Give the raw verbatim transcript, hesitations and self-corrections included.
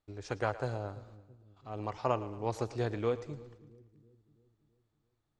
اللي شجعتها على المرحلة اللي وصلت ليها دلوقتي.